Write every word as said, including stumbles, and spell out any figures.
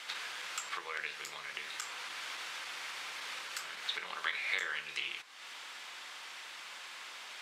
for what it is we want to do. So we don't want to bring hair into the